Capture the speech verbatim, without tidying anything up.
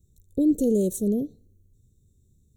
un telefono,